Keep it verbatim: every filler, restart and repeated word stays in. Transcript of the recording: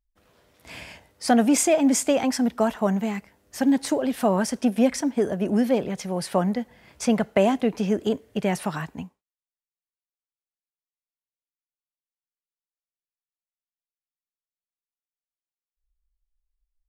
Så når vi ser investering som et godt håndværk, så er det naturligt for os, at de virksomheder, vi udvælger til vores fonde, tænker bæredygtighed ind i deres forretning.